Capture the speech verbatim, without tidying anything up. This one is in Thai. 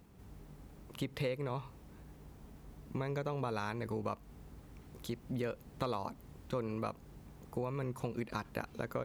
กิฟเทคเนาะมันก็ต้องบาลานซ์แต่กูแบบกิฟเยอะตลอดจนแบบกูว่ามันคงอึดอัดอะแล้วก็